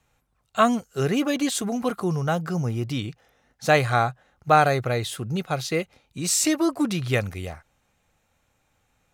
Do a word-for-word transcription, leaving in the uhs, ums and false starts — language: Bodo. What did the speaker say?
आं ओरैबायदि सुबुंफोरखौ नुना गोमोयो दि जायहा बारायब्राय सुतनि फारसे इसेबो गुदि गियान गैया!